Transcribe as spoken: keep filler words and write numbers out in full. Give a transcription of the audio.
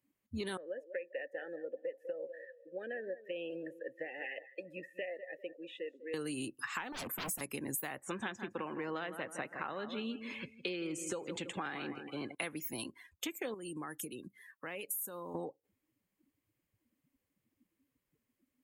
You know, let's break that down a little bit. So one of the things that you said, I think we should really highlight for a second, is that sometimes people don't realize that psychology is so intertwined in everything, particularly marketing, right? So